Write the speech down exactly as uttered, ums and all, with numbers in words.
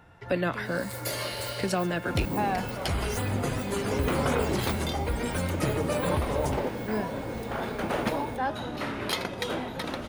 but not her, because I'll never be her.